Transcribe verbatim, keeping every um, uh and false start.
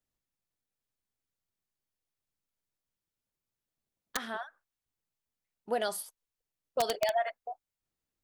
Ajá. Bueno, s- podría dar.